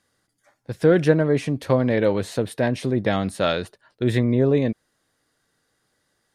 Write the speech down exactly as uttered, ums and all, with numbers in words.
The third-generation Tornado was substantially downsized, losing nearly an